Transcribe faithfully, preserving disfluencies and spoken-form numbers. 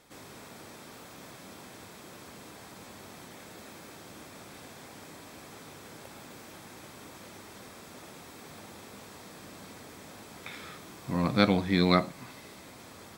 Alright, that'll heal up.